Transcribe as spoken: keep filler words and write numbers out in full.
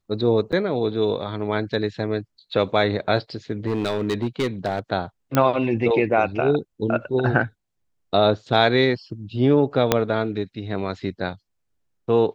वो जो होते हैं ना, वो जो हनुमान चालीसा में चौपाई है, अष्ट सिद्धि नवनिधि के दाता। नौनिधि तो के दाता। वो उनको अ, सारे सिद्धियों का वरदान देती है माँ सीता। तो